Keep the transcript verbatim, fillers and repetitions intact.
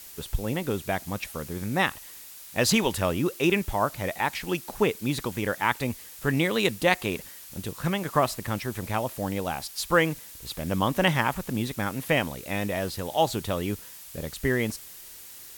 Polina goes back much further than that. As he will tell you, Aidan Park had actually quit musical theater acting for nearly a decade until coming across the country from California last spring to spend a month and a half with the Music Mountain family, and as he'll also tell you, that experience